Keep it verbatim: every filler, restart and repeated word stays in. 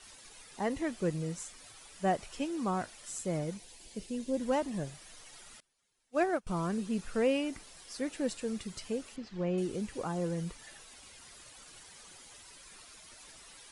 and her goodness that King Mark said that he would wed her. Whereupon he prayed Sir Tristram to take his way into Ireland,